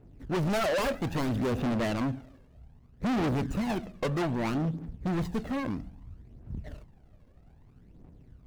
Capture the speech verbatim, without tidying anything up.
was not like the transgression of Adam. He was a type of the one who was to come.